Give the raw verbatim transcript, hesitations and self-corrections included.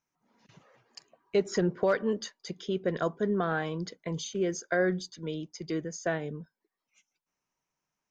It's important to keep an open mind, and she has urged me to do the same.